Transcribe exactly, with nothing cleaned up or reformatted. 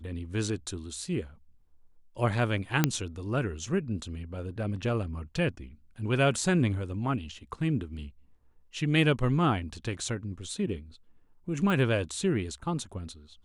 any visit to Lucia, or having answered the letters written to me by the damigella Martetti, and without sending her the money she claimed of me, she made up her mind to take certain proceedings, which might have had serious consequences.